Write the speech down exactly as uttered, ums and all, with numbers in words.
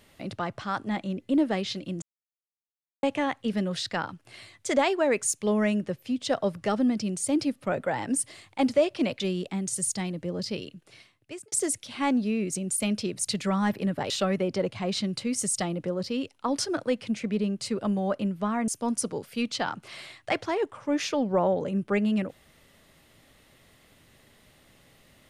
by partner in innovation in Rebecca Ivanushka. Today we're exploring the future of government incentive programs and their connection and sustainability. Businesses can use incentives to drive innovation, show their dedication to sustainability, ultimately contributing to a more environmentally responsible future. They play a crucial role in bringing an